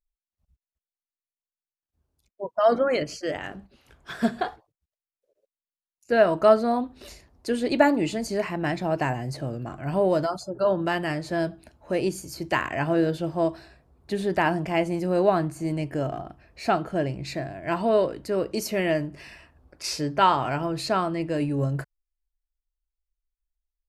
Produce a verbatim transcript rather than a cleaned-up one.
我高中也是啊。对，我高中就是一般女生其实还蛮少打篮球的嘛，然后我当时跟我们班男生会一起去打，然后有的时候就是打得很开心，就会忘记那个上课铃声，然后就一群人迟到，然后上那个语文课。